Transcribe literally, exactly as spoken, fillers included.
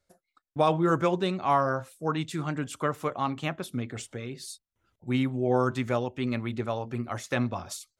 while we were building our forty-two hundred square foot on-campus makerspace, we were developing and redeveloping our STEM bus.